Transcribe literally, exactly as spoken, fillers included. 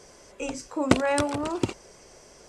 It's called Rail Rush.